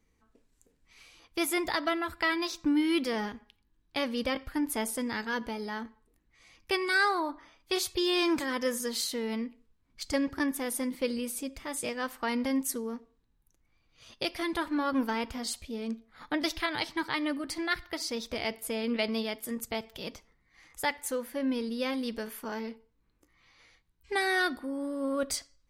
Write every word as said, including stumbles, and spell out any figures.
»Wir sind aber noch gar nicht müde«, erwidert Prinzessin Arabella. »Genau, wir spielen gerade so schön«, stimmt Prinzessin Felicitas ihrer Freundin zu. »Ihr könnt doch morgen weiterspielen und ich kann euch noch eine gute Nachtgeschichte erzählen, wenn ihr jetzt ins Bett geht«, sagt Sophie Melia liebevoll. »Na gut«,